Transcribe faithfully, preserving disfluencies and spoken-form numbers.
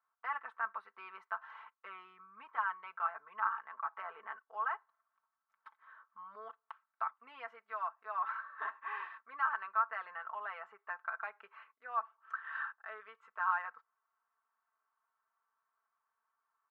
pelkästään positiivista, ei mitään negaa ja minä hänen kateellinen ole. Mutta, niin ja sit joo, joo, minä hänen kateellinen ole ja sitten ka- kaikki, joo, ei vitsi tää ajatus.